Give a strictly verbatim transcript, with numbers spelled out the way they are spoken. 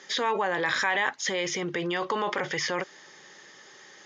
Regresó a Guadalajara, se desempeñó como profesor